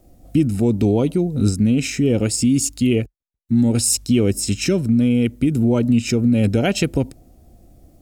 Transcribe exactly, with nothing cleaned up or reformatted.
під водою знищує російські морські оці човни, підводні човни. До речі, про